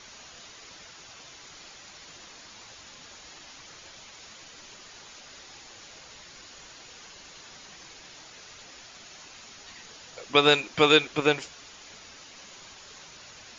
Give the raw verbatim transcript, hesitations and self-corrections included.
But then, but then, but then,